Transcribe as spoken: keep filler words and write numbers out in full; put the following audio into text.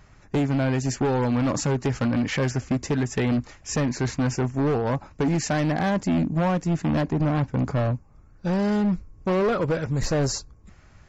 even though there's this war on, we're not so different, and it shows the futility and senselessness of war. But you saying that, how do you, why do you think that did not happen, Carl? Um, well, a little bit of me says